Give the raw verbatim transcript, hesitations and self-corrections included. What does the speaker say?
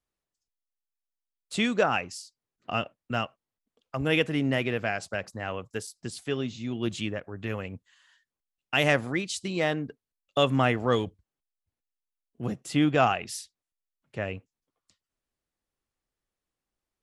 Two guys. Uh, now, I'm going to get to the negative aspects now of this, this Phillies eulogy that we're doing. I have reached the end of my rope with two guys. Okay.